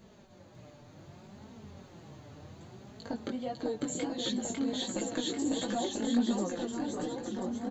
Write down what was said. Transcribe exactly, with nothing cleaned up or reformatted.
Как приятно это слышать, слышать, скажи, скажи, скажи,